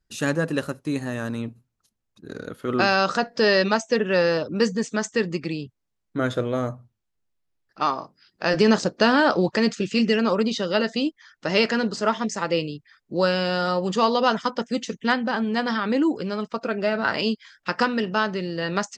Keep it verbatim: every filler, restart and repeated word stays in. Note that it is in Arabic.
الشهادات اللي اخذتيها يعني في ال... آه خدت ماستر، بزنس ماستر ديجري. ما شاء الله. اه آه، دي انا خدتها وكانت في الفيلد اللي انا اوريدي شغاله فيه، فهي كانت بصراحه مساعداني و... وان شاء الله بقى انا حاطه فيوتشر بلان بقى ان انا هعمله، ان انا الفتره الجايه بقى ايه، هكمل بعد الماستر